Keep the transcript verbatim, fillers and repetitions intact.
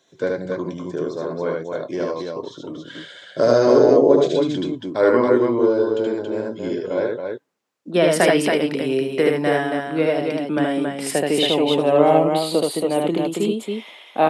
technical details and more exactly how it's supposed to do. Uh, what did you do? I remember you were doing an M B A, right? Right? Yes, I did M B A. Then uh, where I did my dissertation was around sustainability. Uh,